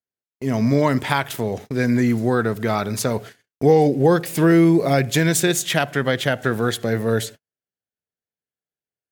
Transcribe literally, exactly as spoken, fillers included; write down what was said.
you know, more impactful than the Word of God. And so we'll work through uh, Genesis chapter by chapter, verse by verse.